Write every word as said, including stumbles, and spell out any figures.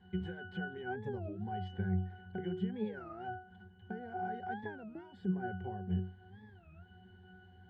He's uh, turned me on to the whole mice thing. I go, Jimmy, uh, I, I, I found a mouse in my apartment.